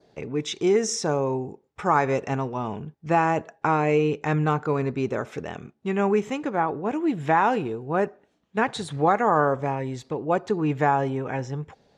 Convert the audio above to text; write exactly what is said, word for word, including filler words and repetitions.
which is so private and alone, that I am not going to be there for them. You know, we think about, what do we value? What, not just what are our values, but what do we value as important?